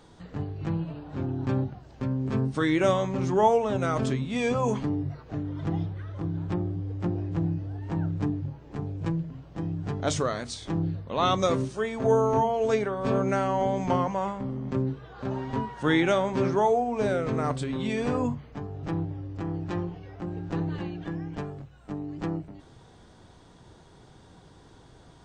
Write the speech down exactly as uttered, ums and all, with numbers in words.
Freedom's rolling out to you. That's right. Well, I'm the free world leader now, mama. Freedom's rolling out to you.